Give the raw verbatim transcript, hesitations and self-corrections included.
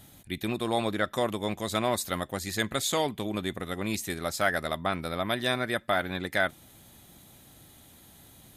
Ritenuto l'uomo di raccordo con Cosa Nostra ma quasi sempre assolto, uno dei protagonisti della saga della banda della Magliana riappare nelle carte